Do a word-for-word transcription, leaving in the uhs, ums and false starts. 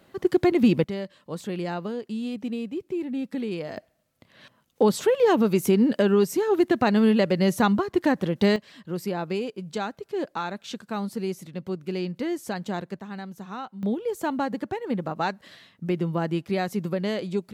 අධික පැනවීමට ඕස්ට්‍රේලියාව ඊයේ දිනේදී තීරණය කළේය. ඕස්ට්‍රේලියාව විසින් රුසියාව වෙත පනවනු ලැබෙන සම්බාධක අතරට රුසියාවේ ජාතික ආරක්ෂක කවුන්සිලයේ සිටින පුද්ගලයින්ට සංචාරක තහනම් සහ මූල්‍ය සම්බාධක පැනවෙන බවත් බෙදුම්වාදී ක්‍රියා සිදුවන යුක්‍රේන